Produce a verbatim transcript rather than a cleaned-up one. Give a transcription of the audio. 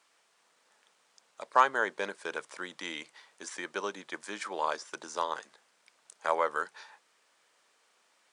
A primary benefit of three D is the ability to visualize the design. However,